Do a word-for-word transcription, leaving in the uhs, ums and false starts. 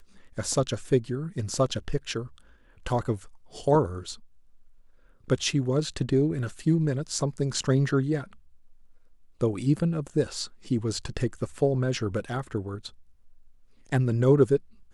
as such a figure in such a picture, talk of horrors. But she was to do in a few minutes something stranger yet, though even of this he was to take the full measure but afterwards, and the note of it